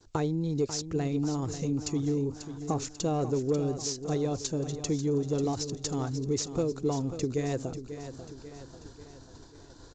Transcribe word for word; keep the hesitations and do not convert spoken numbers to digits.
I need explain nothing to you after the words I uttered to you the last time we spoke long together.